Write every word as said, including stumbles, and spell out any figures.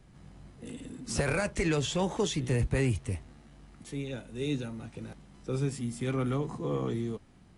Eh, Cerraste los ojos y te despediste. Sí, de ella más que nada. Entonces si cierro el ojo y digo,